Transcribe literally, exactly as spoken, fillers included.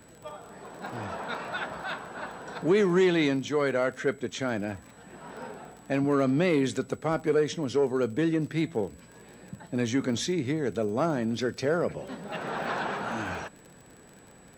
We really enjoyed our trip to China, and were amazed that the population was over a billion people. And as you can see here, the lines are terrible.